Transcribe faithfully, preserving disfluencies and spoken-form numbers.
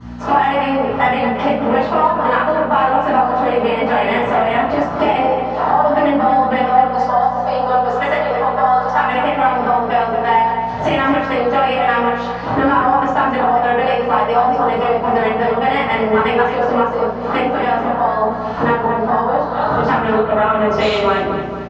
So I didn't, I didn't kick wishball, and I believe violence and also take advantage of it. So I'm just getting all of them involved in all of the sports that's being done, but specifically football, just having a kick around with all the girls in there, seeing how much they enjoy it and how much, no matter what the standard or what their ability is like, they always want to do it because they're in love in it, and I think that's just a massive thing for girls football now going forward. Just having a look around and seeing like